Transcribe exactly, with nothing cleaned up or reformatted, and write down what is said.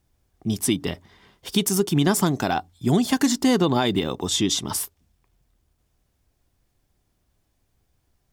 について引き続き皆さんからよんひゃくじ程度のアイデアを募集します。